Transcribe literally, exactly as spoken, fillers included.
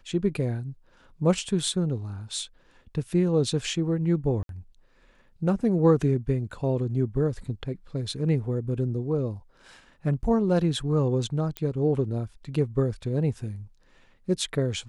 She began, much too soon alas, to feel as if she were newborn. Nothing worthy of being called a new birth can take place anywhere but in the will, and poor Letty's will was not yet old enough to give birth to anything. It scarcely